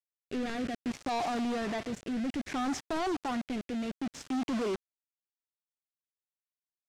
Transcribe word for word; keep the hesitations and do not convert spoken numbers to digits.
A I that we saw earlier that is able to transform content to make it suitable